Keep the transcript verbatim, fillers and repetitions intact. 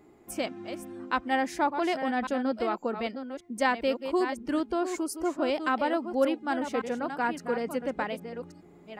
আপনারা সকলে ওনার জন্য দোয়া করবেন যাতে খুব দ্রুত সুস্থ হয়ে আবারও গরিব মানুষের জন্য কাজ করে যেতে পারে।